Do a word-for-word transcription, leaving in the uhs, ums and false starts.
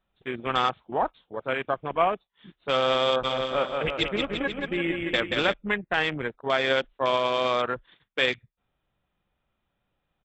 So he's going to ask what? What are you talking about? So uh, if you look at the development time required for Peg,